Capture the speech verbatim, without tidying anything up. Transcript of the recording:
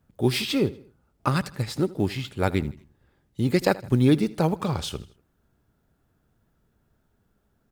کوٗششہٕ؟ اتھ گژھہ نہٕ کوٗشش لگٕنۍ۔ یہ گژھہِ اکھ بنیٲدی توقع آسن۔